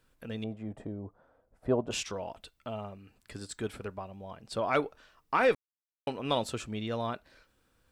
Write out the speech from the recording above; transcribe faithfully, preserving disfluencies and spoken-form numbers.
and they need you to feel distraught um, because it's good for their bottom line. So I, I have, I'm not on social media a lot.